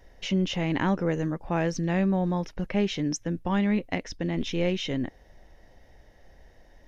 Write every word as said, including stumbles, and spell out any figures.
The chain algorithm requires no more multiplications than binary exponentiation.